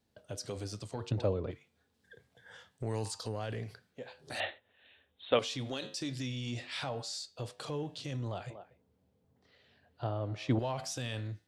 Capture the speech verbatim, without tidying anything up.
Let's go visit the fortune teller lady. Worlds colliding. Yeah. So she went to the house of Ko Kim Lai. Um, she walks in